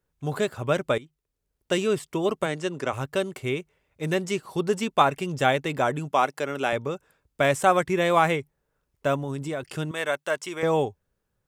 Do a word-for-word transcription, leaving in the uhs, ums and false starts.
मूंखे ख़बर पई त इहो स्टोरु पंहिंजनि ग्राहकनि खे इन्हनि जी ख़ुद जी पार्किंग जाइ ते गाॾियूं पार्क करण लाइ बि पैसा वठी रहियो आहे, त मुंहिंजी अखियुनि में रतु अची वियो।